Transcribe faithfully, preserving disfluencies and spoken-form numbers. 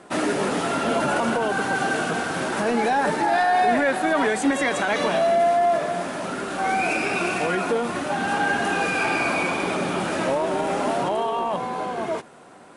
삼 번도 똑같아. 다현이가 오후에 수영 열심히 했으니까 잘할 거야. 어, 일 등?